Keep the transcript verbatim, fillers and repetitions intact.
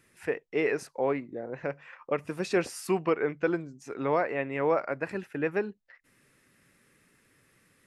في اي اس اي يعني artificial super intelligence، اللي هو يعني هو داخل في ليفل